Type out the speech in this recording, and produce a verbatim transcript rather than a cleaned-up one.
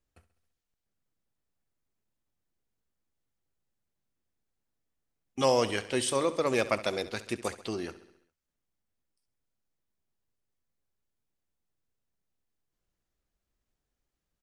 No, yo estoy solo, pero mi apartamento es tipo estudio.